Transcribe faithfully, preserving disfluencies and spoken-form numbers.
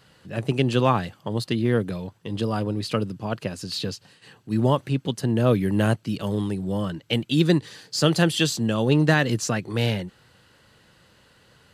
I think in July, almost a year ago, in July when we started the podcast. It's just, we want people to know you're not the only one. And even sometimes just knowing that, it's like, man,